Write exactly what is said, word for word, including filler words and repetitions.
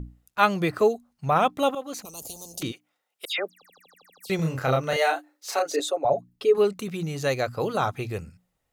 आं बेखौ माब्लाबाबो सानाखैमोन दि एफ स्ट्रिमिं खालामनाया सानसे समाव केबोल टि भि नि जायगाखौ लाफैगोन।